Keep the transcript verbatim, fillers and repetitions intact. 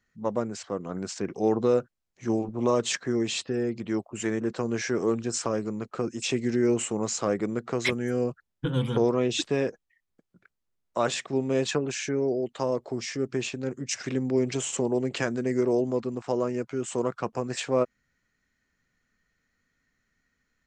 Babaannesi, pardon, annesi değil. Orada yolculuğa çıkıyor işte. Gidiyor kuzeniyle tanışıyor. Önce saygınlık ka- içe giriyor. Sonra saygınlık kazanıyor. Evet. Sonra işte aşk bulmaya çalışıyor. O ta koşuyor peşinden üç film boyunca, sonra onun kendine göre olmadığını falan yapıyor. Sonra kapanış var.